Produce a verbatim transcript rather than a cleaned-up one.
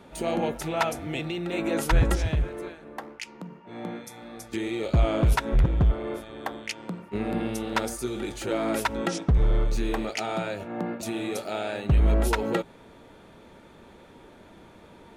twelve o'clock, many niggas venting. G I Mmm, I still they try. G my eye, G I, you my boy.